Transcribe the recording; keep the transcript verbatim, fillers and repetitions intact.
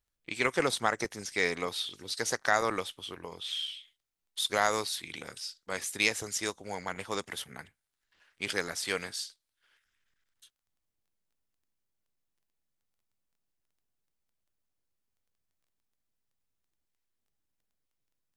Y creo que los marketings que los, los que ha sacado, los, pues, los, los grados y las maestrías han sido como manejo de personal y relaciones.